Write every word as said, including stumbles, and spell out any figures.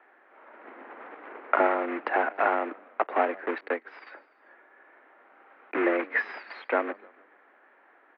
Um, ta- um, Applied Acoustics makes strum